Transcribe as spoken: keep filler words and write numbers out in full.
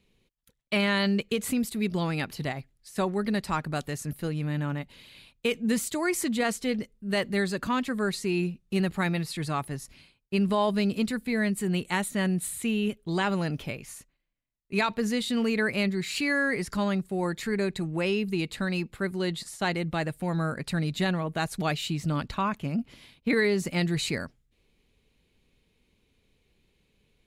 and it seems to be blowing up today. So we're going to talk about this and fill you in on it. It the story suggested that there's a controversy in the Prime Minister's office involving interference in the S N C-Lavalin case. The opposition leader, Andrew Scheer, is calling for Trudeau to waive the attorney privilege cited by the former Attorney General. That's why she's not talking. Here is Andrew Scheer.